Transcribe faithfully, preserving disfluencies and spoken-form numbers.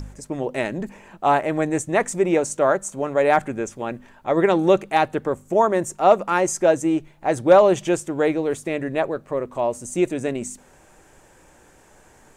this one will end. Uh, and when this next video starts, the one right after this one, uh, we're going to look at the performance of iSCSI as well as just the regular standard network protocols to see if there's any